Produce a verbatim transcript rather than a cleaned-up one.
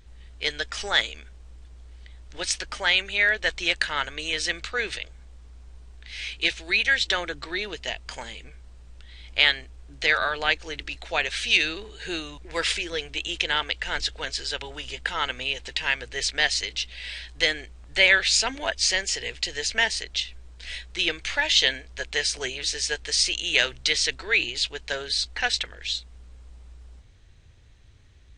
in the claim. What's the claim here? That the economy is improving. If readers don't agree with that claim, and there are likely to be quite a few who were feeling the economic consequences of a weak economy at the time of this message, then they're somewhat sensitive to this message. The impression that this leaves is that the C E O disagrees with those customers.